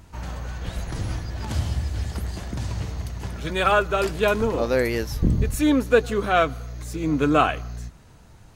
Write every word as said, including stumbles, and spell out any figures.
General d'Alviano. Oh, there he is. It seems that you have seen the light.